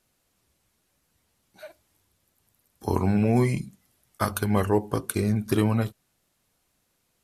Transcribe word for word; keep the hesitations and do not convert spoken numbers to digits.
por muy a quemarropa que entre una